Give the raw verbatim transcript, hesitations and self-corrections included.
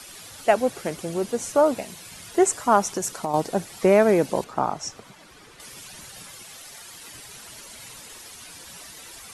that we're printing with the slogan. This cost is called a variable cost.